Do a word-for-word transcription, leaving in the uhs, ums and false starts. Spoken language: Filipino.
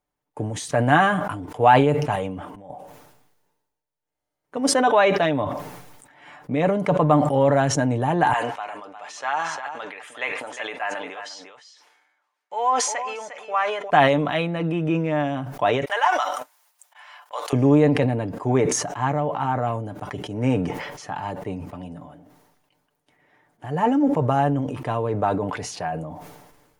Kumusta na ang quiet time mo? Kumusta na quiet time mo? Meron ka pa bang oras na nilalaan para magbasa at mag-reflect ng salita ng Diyos? O sa iyong quiet time ay nagiging uh, quiet na lamang? O tuluyan ka na nag-quit sa araw-araw na pakikinig sa ating Panginoon? Naalala mo pa ba nung ikaw ay bagong Kristiyano?